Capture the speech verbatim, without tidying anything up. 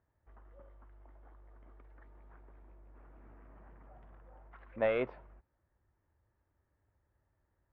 Nate.